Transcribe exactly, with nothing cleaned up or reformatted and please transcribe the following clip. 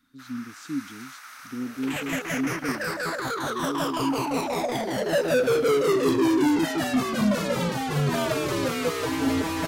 and the sieges, their builders and the